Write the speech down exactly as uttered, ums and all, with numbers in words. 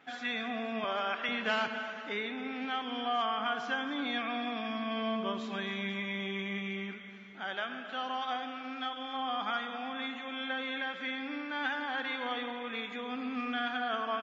نفس واحدة إن الله سميع بصير ألم تر أن الله يولج الليل في النهار ويولج النهار